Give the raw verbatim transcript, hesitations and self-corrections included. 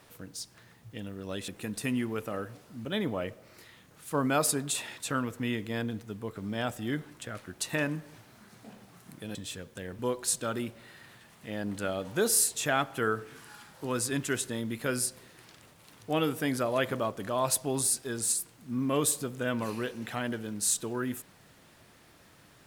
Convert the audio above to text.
difference in a relation. Continue with our, but anyway, for a message, turn with me again into the book of Matthew, chapter ten. Relationship there, book study, and uh, this chapter was interesting because one of the things I like about the Gospels is most of them are written kind of in story.